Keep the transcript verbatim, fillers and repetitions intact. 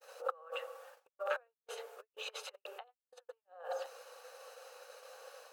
God, your praise reaches to the ends of the earth.